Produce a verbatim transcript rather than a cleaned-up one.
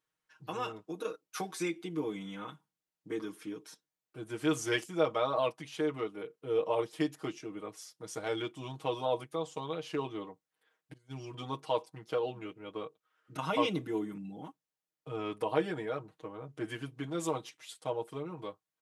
Ama o da çok zevkli bir oyun ya. Battlefield. Battlefield zevkli de ben artık şey böyle e, arcade kaçıyor biraz. Mesela Hellet Uzun tadını aldıktan sonra şey oluyorum. Birini vurduğunda tatminkar olmuyorum ya da. Daha yeni Ar- bir oyun mu o? E, daha yeni ya muhtemelen. Battlefield bir ne zaman çıkmıştı tam hatırlamıyorum da.